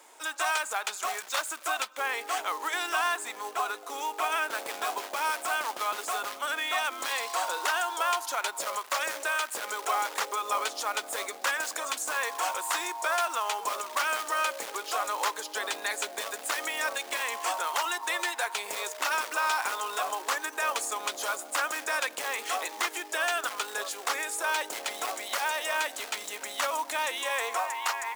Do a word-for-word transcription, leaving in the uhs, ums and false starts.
I just readjusted to the pain. I realize even with a coupon, I can never buy time regardless of the money I make. A loud mouth try to turn my flame down. Tell me why people always try to take advantage cause I'm safe. A seatbelt on while I'm riding around. People trying to orchestrate an accident to take me out the game. The only thing that I can hear is blah blah. I don't let my window down when someone tries to tell me that I can't. And if you down, I'ma let you inside. Yippee yippee yeah yeah, yippee yippee okay yeah.